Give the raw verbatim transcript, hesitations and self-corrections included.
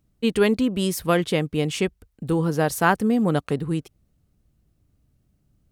T twenty بیس world champion شپ دو ہزار ساتھ میں منعقد ہوئی تھی۔